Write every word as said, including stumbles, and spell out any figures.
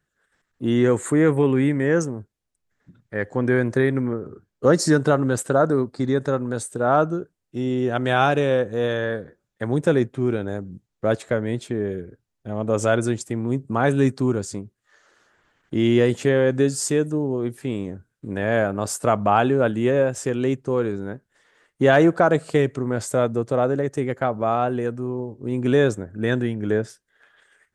E eu fui evoluir mesmo. É, quando eu entrei no. Antes de entrar no mestrado, eu queria entrar no mestrado e a minha área é, é, é muita leitura, né? Praticamente é uma das áreas onde a gente tem muito mais leitura, assim. E a gente é desde cedo, enfim, né? Nosso trabalho ali é ser leitores, né? E aí o cara que quer ir para o mestrado, doutorado, ele tem que acabar lendo o inglês, né? Lendo em inglês.